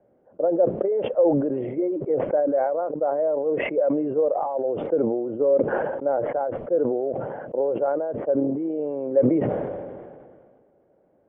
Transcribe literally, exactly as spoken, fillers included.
ڕەنگە پێش ئەو گرژەی ئێستا لە عێراقدا هەیە ڕەوشی ئەمنی زۆر ئاڵۆزتر بوو زۆر ناسازتر بوو ڕۆژانە چەندین لە بیست